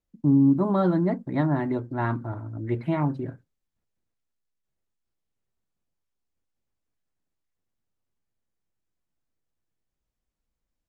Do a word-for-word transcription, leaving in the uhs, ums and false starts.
Ừ, ước mơ lớn nhất của em là được làm ở Viettel chị ạ.